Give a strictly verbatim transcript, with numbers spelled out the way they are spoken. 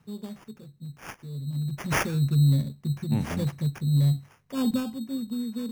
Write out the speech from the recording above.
yoldaşlık etmek istiyorum. Yani bütün sevgimle, bütün şefkatimle. Galiba bu duyguyu